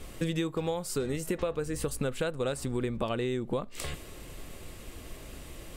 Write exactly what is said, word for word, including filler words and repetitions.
Cette vidéo commence, n'hésitez pas à passer sur Snapchat, voilà, si vous voulez me parler ou quoi.